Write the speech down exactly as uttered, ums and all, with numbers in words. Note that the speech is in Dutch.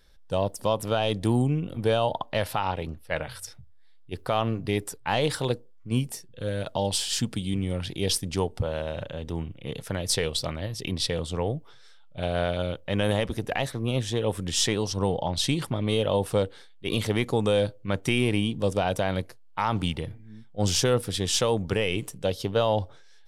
dat wat wij doen wel ervaring vergt. Je kan dit eigenlijk niet uh, als super juniors eerste job uh, doen. Vanuit sales dan, hè? In de salesrol. Uh, en dan heb ik het eigenlijk niet eens zozeer over de salesrol aan zich, maar meer over de ingewikkelde materie wat we uiteindelijk aanbieden. Mm-hmm. Onze service is zo breed dat je wel